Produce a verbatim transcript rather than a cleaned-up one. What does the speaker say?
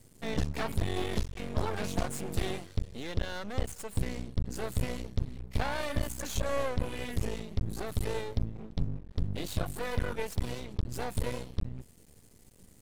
Kaffee oder schwarzen Tee. Ihr Name ist Sophie, Sophie, keine ist so schön wie sie, Sophie. Ich hoffe, du gehst nie, Sophie.